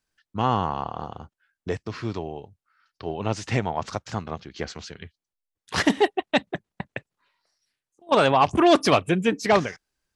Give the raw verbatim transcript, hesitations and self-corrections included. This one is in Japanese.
まあ、レッドフードと同じテーマを扱ってたんだなという気がしましたよね。そうだね、まあ、アプローチは全然違うんだよ。